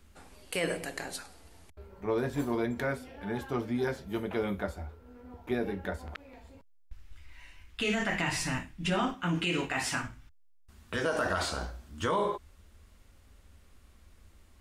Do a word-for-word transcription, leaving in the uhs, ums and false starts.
quédate a casa. Rodenses y rodencas, en estos días yo me quedo en casa. Quédate en casa. Queda't a casa, jo em quedo a casa. Queda't a casa, jo